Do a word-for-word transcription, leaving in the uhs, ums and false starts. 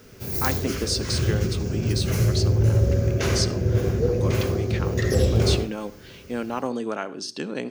I think this experience will be useful for someone after me, and so I'm going to recount and let you know, you know, not only what I was doing,